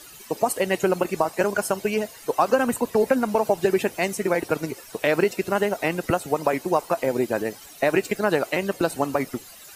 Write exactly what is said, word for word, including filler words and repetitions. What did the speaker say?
तो first N natural number की बात करें, उनका सम तो ये है। तो अगर हम इसको total number of observation N से डिवाइड कर देंगे तो एवरेज कितना आ जाएगा, N plus one by two आपका एवरेज आ जाएगा। एवरेज कितना आ जाएगा, N plus one by two.